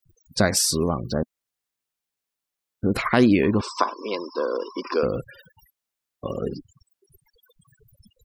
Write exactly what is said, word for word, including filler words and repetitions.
在失望，在，可是它也有一个反面的一个呃